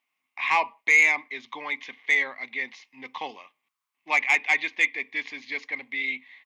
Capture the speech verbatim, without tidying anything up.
how Bam is going to fare against Nikola. Like, I, I just think that this is just going to be